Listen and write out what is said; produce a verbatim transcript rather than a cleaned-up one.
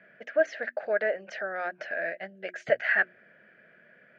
It was recorded in Toronto and mixed at Ham.